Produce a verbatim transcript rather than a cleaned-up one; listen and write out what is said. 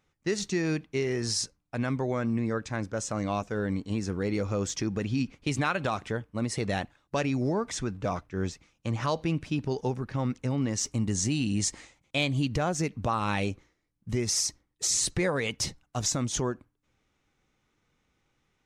This dude is a number one New York Times bestselling author, and he's a radio host too, but he he's not a doctor, let me say that, but he works with doctors in helping people overcome illness and disease, and he does it by this spirit of some sort.